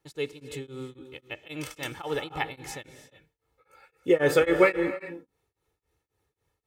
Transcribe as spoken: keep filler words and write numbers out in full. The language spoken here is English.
translate into InkSim? How would that impact InkSim? Yeah, so when